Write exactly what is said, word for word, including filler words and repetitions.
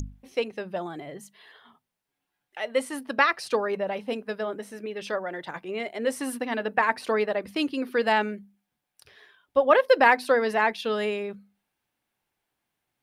think the villain is. Uh, this is the backstory that I think the villain, this is me, the showrunner talking, and this is the kind of the backstory that I'm thinking for them. But what if the backstory was actually